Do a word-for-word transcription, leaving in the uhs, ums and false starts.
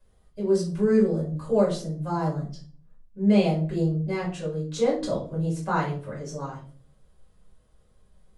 It was brutal and coarse and violent, man being naturally gentle when he's fighting for his life.